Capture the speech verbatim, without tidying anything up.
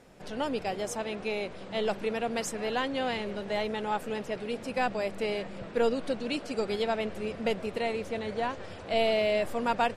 Gastronómica. Ya saben que en los primeros meses del año, en donde hay menos afluencia turística, pues este producto turístico que lleva veinte, veintitrés ediciones ya, eh, forma parte